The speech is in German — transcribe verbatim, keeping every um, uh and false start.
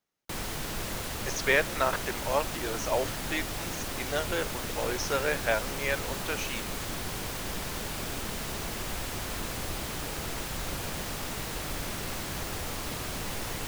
Es werden nach dem Ort ihres Auftretens innere und äußere Hernien unterschieden.